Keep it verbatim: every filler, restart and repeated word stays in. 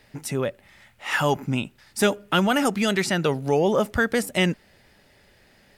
to it. Help me. So I want to help you understand the role of purpose and